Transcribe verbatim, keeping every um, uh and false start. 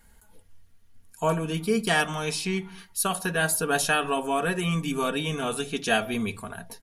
آلودگی گرمایشی ساخت دست بشر را وارد این دیوارهی نازک جوی میکند.